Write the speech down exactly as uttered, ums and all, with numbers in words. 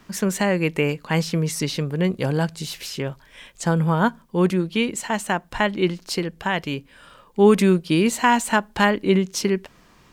성사역에 대해 관심 있으신 분은 연락 주십시오. 전화 오육이 사사팔 일칠팔이 오육이 사사팔 일칠팔이